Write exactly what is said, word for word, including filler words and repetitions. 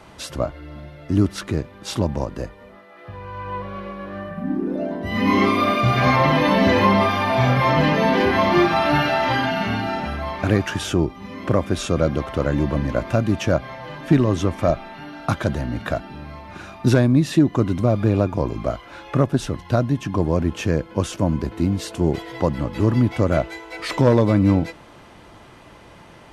ljudske slobode. Reči su profesora doktora Ljubomira Tadića, filozofa, akademika. Za emisiju Kod dva bela goluba profesor Tadić govorit će o svom detinjstvu podno Durmitora, školovanju